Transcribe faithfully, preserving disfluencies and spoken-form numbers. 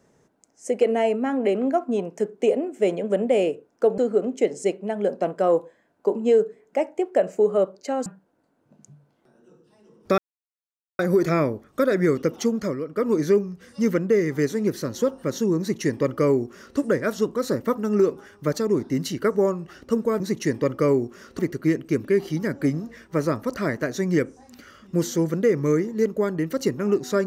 Sự kiện này mang đến góc nhìn thực tiễn về những vấn đề cộng xu hướng chuyển dịch năng lượng toàn cầu, cũng như cách tiếp cận phù hợp cho. Tại hội thảo, các đại biểu tập trung thảo luận các nội dung như vấn đề về doanh nghiệp sản xuất và xu hướng dịch chuyển toàn cầu, thúc đẩy áp dụng các giải pháp năng lượng và trao đổi tín chỉ carbon thông qua dịch chuyển toàn cầu, việc thực hiện kiểm kê khí nhà kính và giảm phát thải tại doanh nghiệp. Một số vấn đề mới liên quan đến phát triển năng lượng xanh